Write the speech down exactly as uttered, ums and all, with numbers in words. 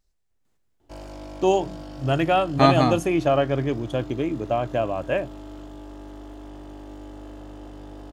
तो मैंने कहा, हाँ मैंने हाँ अंदर से इशारा करके पूछा कि भाई बता क्या बात है।